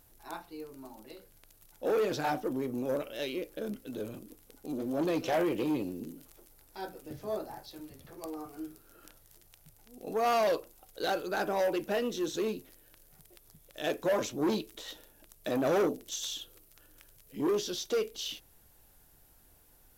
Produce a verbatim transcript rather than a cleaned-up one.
After you mowed it? Oh yes, after we mowed it, uh, the, when they carried in. Ah, but before that, somebody'd come along and... Well, that, that all depends, you see. Of course, wheat and oats, you used to stitch.